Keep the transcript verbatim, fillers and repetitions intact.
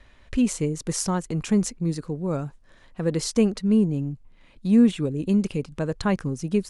Pieces, besides intrinsic musical worth, have a distinct meaning, usually indicated by the titles he gives them.